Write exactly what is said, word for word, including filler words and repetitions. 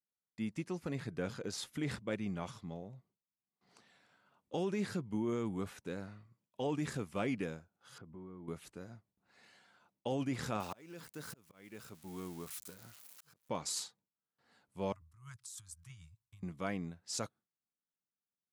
Die titel van die gedig is Vlieg by die nagmaal. Al die geboë hoofde, al die gewyde geboë hoofde, al die geheiligde gewyde geboë hoofde, gepas, waar brood soos die en wyn sak